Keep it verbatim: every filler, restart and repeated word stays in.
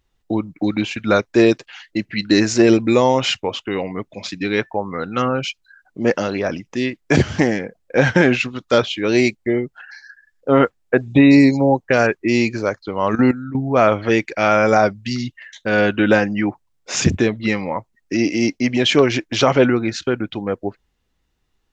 au, au-dessus de la tête et puis des ailes blanches parce qu'on me considérait comme un ange. Mais en réalité, je peux t'assurer que un démon, ca- exactement, le loup avec euh, l'habit euh, de l'agneau, c'était bien moi. Et, et, et bien sûr, j'ai- j'avais le respect de tous mes profs.